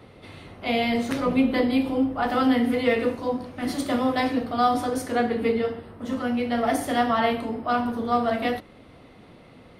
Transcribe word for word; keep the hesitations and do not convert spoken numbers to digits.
آه شكرا جدا ليكم، واتمنى ان الفيديو يعجبكم. ما تنسوش تعملوا لايك للقناه وسبسكرايب للفيديو، وشكرا جدا والسلام عليكم ورحمه الله وبركاته.